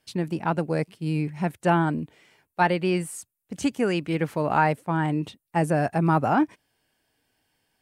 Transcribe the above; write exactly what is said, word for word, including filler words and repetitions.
of the other work you have done, but it is particularly beautiful, I find, as a, a mother.